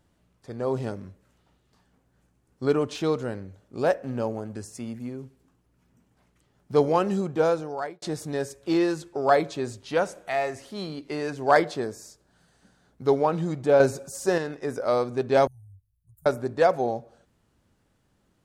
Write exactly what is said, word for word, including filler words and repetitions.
to know him. Little children, let no one deceive you. The one who does righteousness is righteous, just as he is righteous. The one who does sin is of the devil, because the devil